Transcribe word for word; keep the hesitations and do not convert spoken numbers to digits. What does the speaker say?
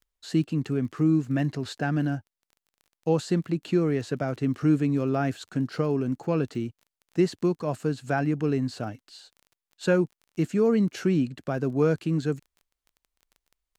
seeking to improve mental stamina, or simply curious about improving your life's control and quality, this book offers valuable insights. So, if you're intrigued by the workings of